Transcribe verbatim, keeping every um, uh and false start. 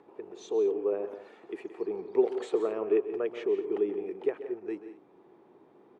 in the soil there. If you're putting blocks around it, make sure that you're leaving a gap in the